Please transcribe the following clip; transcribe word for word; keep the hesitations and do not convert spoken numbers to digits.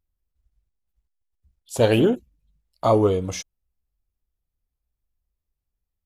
Sérieux? Ah ouais, moi je